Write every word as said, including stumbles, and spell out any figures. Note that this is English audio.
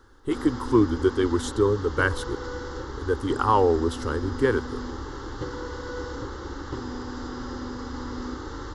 He concluded that they were still in the basket and that the owl was trying to get at them.